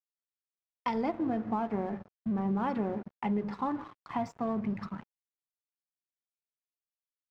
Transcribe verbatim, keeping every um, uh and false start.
I left my father, my mother, and the town castle behind.